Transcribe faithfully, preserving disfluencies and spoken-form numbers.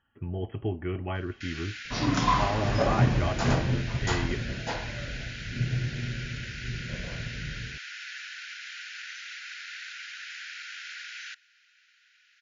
multiple good wide receivers, all alongside Josh Allen, a